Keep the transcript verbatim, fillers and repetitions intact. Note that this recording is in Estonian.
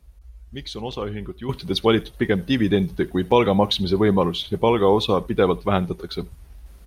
Miks on osaühingut juhtides valitud pigem dividendide kui palga maksmise võimalus ja palgaosa pidevalt vähendatakse?